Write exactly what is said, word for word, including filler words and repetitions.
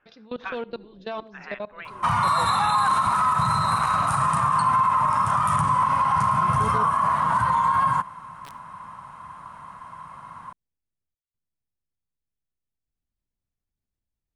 Belki bu soruda bulacağımız cevap